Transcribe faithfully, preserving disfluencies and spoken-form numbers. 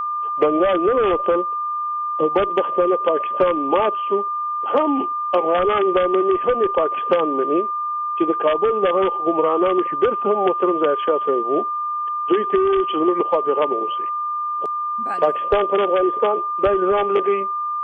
بنګال نه وصل او بدبختانه پاکستان مات شو. هم افغانان دا مني هم پاکستان مني چې د کابل دغه حکمرانانو چې بیرته هم محترم ظاهر شاه صاحب وو دوی ته چې زموږ له خوا پیغام اوسي. پاکستان پر افغانستان دا الزام لګي